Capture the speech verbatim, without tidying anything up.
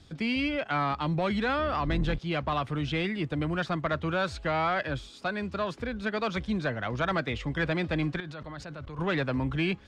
Eh, amb boira, almenys aquí a Palafrugell, i també amb unes temperatures que estan entre els tretze, catorze, quinze graus. Ara mateix, concretament, tenim tretze coma set a Torroella de Montgrí,